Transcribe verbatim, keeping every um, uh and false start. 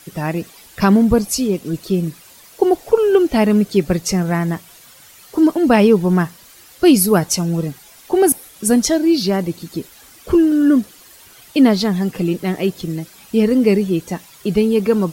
tare kamun barci ya ɗauke ni, kuma kullum tare muke barcin rana, kuma in ba yau ba ma bai zuwa can wurin. Kuma zancen rijiya da kike, kullum ina jan hankalin ɗan aikin nan ya ringa rihe ta idan ya gama